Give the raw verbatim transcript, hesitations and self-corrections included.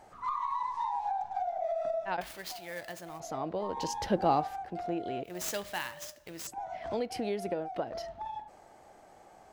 Our first year as an ensemble, it just took off completely. It was so fast. It was only two years ago, but